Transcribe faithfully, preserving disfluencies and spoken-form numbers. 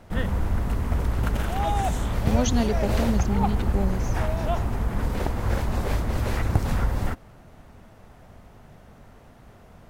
Можно ли потом изменить голос?